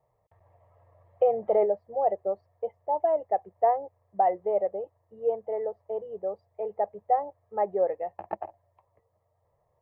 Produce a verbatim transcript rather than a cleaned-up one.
Entre los muertos estaba el capitán Valverde y entre los heridos el capitán Mayorga.